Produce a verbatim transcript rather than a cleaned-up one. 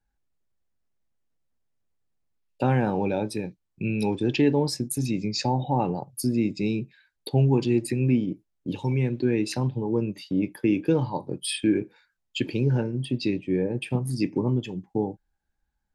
当然，我了解。嗯，我觉得这些东西自己已经消化了，自己已经通过这些经历，以后面对相同的问题，可以更好的去去平衡、去解决，去让自己不那么窘迫。